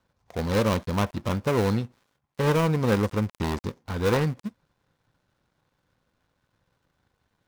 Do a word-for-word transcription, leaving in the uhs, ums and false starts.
come erano chiamati i pantaloni, erano di modello francese, aderenti